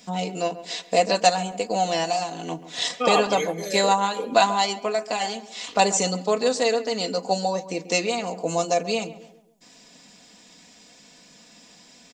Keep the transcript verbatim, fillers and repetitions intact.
Ay, no, voy a tratar a la gente como me da la gana, no. No, Pero pero es tampoco es que vas a, que vas a ir por la calle pareciendo un pordiosero teniendo cómo vestirte bien o cómo andar bien.